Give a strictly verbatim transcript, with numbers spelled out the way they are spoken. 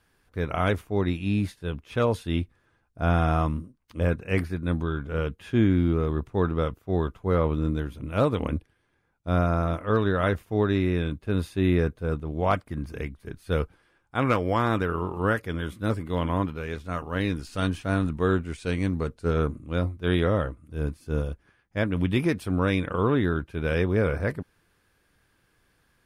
at I forty east of Chelsea um, at exit number uh, two, uh, reported about four twelve, and then there's another one uh, earlier, I forty in Tennessee at uh, the Watkins exit. So I don't know why they're wrecking. There's nothing going on today. It's not raining. The sun's shining. The birds are singing. But, uh, well, there you are. It's uh, happening. We did get some rain earlier today. We had a heck of